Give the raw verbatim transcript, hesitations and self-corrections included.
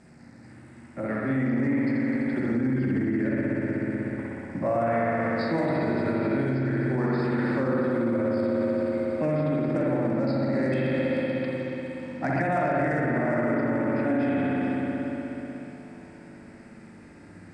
that are being leaked to the news media by sources that the news reports refer to as close to the federal investigation. I cannot adhere to my